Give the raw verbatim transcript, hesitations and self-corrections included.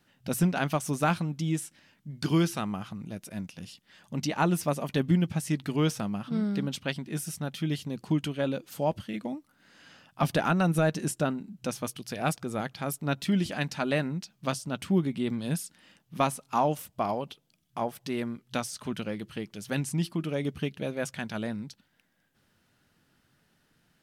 Das sind einfach so Sachen, die es größer machen letztendlich. Und die alles, was auf der Bühne passiert, größer machen. Mhm. Dementsprechend ist es natürlich eine kulturelle Vorprägung. Auf der anderen Seite ist dann das, was du zuerst gesagt hast, natürlich ein Talent, was naturgegeben ist, was aufbaut auf dem, das kulturell geprägt ist. Wenn es nicht kulturell geprägt wäre, wäre es kein Talent.